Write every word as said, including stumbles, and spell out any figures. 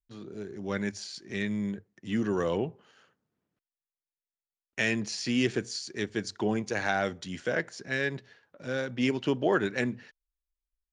uh, when it's in utero and see if it's if it's going to have defects and uh, be able to abort it. And